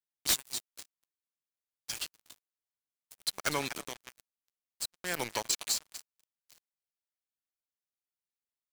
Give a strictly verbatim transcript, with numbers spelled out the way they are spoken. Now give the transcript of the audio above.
En dan, ja, dan dans ik.